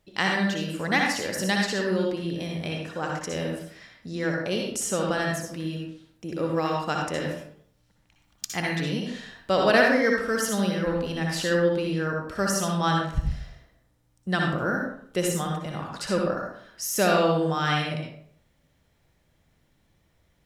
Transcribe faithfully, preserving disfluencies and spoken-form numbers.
energy for next year. So next year we will be in a collective year eight. So abundance will be the overall collective energy. But whatever your personal year will be next year will be your personal month number this month in October. So my